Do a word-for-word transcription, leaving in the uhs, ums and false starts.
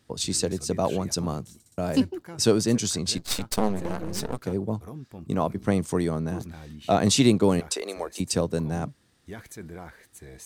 She said it's about once a month. Right. So it was interesting. She, she told me that. I said, okay, well, you know, I'll be praying for you on that. Uh, and she didn't go into any more detail than that.